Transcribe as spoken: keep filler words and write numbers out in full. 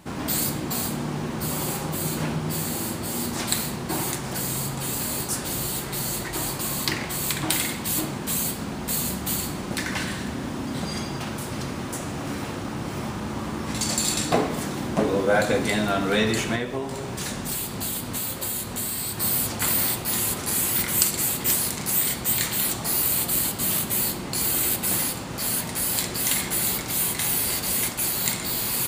Go back again on reddish maple.